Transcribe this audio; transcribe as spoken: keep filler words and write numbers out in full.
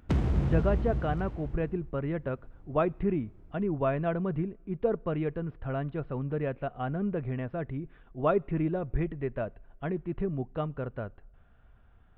जगाच्या कानाकोपऱ्यातील पर्यटक वायथिरी आणि वायनाडमधील इतर पर्यटन स्थळांच्या सौंदर्याचा आनंद घेण्यासाठी वायथिरीला भेट देतात आणि तिथे मुक्काम करतात.